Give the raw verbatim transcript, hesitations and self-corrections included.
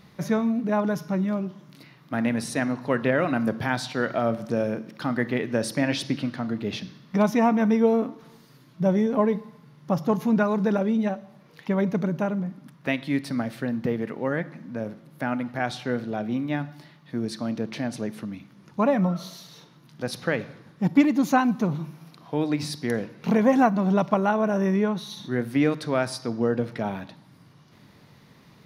de habla español. My name is Samuel Cordero, and I'm the pastor of the, congrega- the Spanish-speaking congregation. Gracias a mi amigo David Oric, pastor fundador de La Viña, que va a interpretarme. Thank you to my friend David Oric, the founding pastor of La Viña, who is going to translate for me. Oremos. Let's pray. Espíritu Santo, Holy Spirit, revélanos la palabra de Dios. Reveal to us the word of God.